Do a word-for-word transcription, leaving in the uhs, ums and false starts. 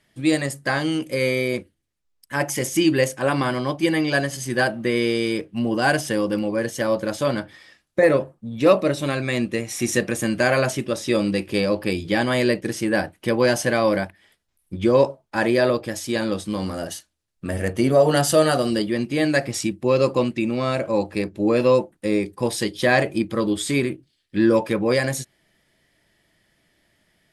bienes tan eh, accesibles a la mano, no tienen la necesidad de mudarse o de moverse a otra zona. Pero yo personalmente, si se presentara la situación de que, ok, ya no hay electricidad, ¿qué voy a hacer ahora? Yo haría lo que hacían los nómadas. Me retiro a una zona donde yo entienda que si puedo continuar o que puedo eh, cosechar y producir lo que voy a necesitar